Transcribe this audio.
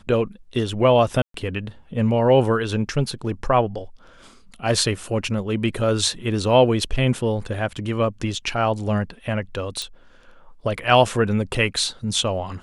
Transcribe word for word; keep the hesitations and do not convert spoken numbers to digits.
anecdote is well authenticated and, moreover, is intrinsically probable. I say fortunately because it is always painful to have to give up these child-learnt anecdotes, like Alfred and the cakes and so on.